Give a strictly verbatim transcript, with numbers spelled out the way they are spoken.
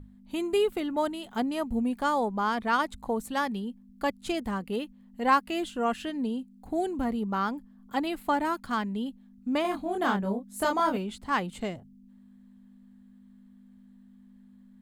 હિન્દી ફિલ્મોની અન્ય ભૂમિકાઓમાં રાજ ખોસલાની કચ્ચે ધાગે, રાકેશ રોશનની ખૂન ભરી માંગ અને ફરાહ ખાનની મૈં હૂં નાનો સમાવેશ થાય છે.